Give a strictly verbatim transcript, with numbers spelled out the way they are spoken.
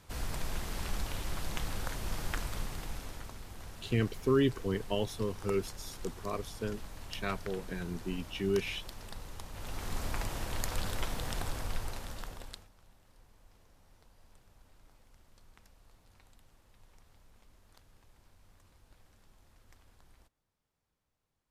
Camp Three Point also hosts the Protestant chapel and the Jewish